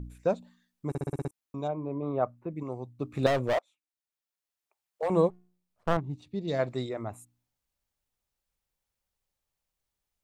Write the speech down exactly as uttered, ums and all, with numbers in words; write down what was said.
Mesela annemin yaptığı bir nohutlu pilav var. Onu şu an hiçbir yerde yiyemezsin.